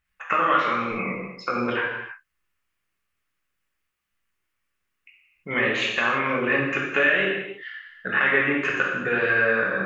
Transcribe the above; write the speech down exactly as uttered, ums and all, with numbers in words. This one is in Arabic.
احترم عشان عشان نلحق. ماشي يا عم، الهنت بتاعي الحاجة دي بتت... ب...